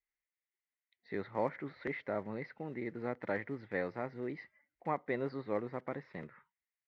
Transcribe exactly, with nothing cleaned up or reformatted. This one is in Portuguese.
Seus rostos estavam escondidos atrás dos véus azuis, com apenas os olhos aparecendo.